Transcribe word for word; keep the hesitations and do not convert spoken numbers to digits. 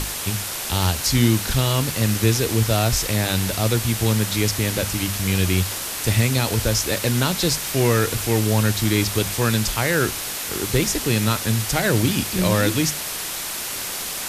uh, to come and visit with us and other people in the G S P N dot T V community, to hang out with us, and not just for, for one or two days, but for an entire, basically an entire week, mm-hmm. or at least